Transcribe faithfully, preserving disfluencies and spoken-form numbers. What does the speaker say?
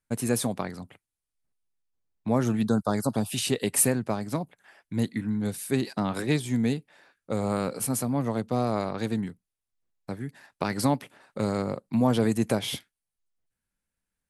Automatisation, par exemple. Moi, je lui donne par exemple un fichier Excel, par exemple, mais il me fait un résumé. Euh, sincèrement, j'aurais pas rêvé mieux. T'as vu? Par exemple, euh, moi, j'avais des tâches.